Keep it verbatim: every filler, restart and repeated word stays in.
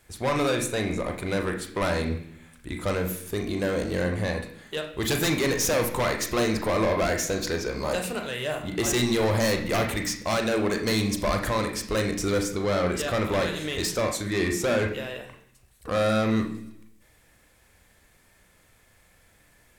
It's one of those things that I can never explain, but you kind of think you know it in your own head. Yep. Which I think in itself quite explains quite a lot about existentialism. Like, definitely, yeah. It's I, in your head. I could, ex- I know what it means, but I can't explain it to the rest of the world. It's yeah, kind of like it starts with you. So, yeah, yeah. Um,